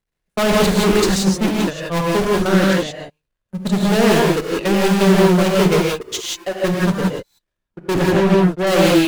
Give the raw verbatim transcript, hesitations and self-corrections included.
Fight to look to the future our full marriage day, and to know that the only human way in which ever happiness would be the holy way